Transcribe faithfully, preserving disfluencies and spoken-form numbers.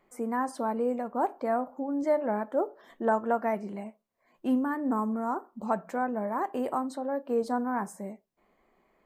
চিনা ছোৱালীৰ লগত তেওঁৰ সোণ যেন ল'ৰাটোক লগ লগাই দিলে। ইমান নম্ৰ ভদ্ৰ ল'ৰা এই অঞ্চলৰ কেইজনৰ আছে।